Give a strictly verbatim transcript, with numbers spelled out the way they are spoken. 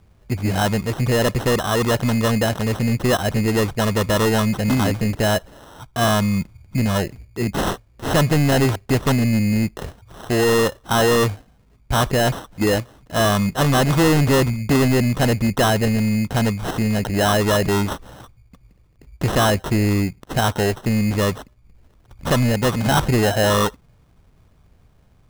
If you haven't listened to that episode, I would recommend going back and listening to it. I think it is going to get better, um, and I think that, um, you know, it's something that is different and unique for our podcast, yeah. Um, I don't know, I just really enjoyed doing it and kind of deep diving and kind of seeing, like, why writers decide to tackle things like something that doesn't have to hurt